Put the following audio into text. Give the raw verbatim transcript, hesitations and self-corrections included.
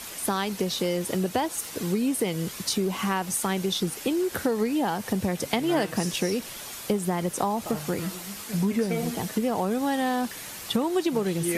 side dishes, and the best reason to have side dishes in Korea compared to any nice. other country is that it's all for free. 무료입니다. 그게 얼마나 좋은 건지 모르겠어요.